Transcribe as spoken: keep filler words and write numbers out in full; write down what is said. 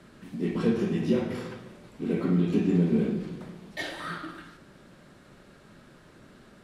des prêtres et des diacres de la communauté d'Emmanuel.